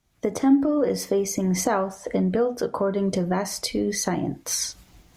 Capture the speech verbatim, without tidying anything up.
The temple is facing south and built according to Vastu science.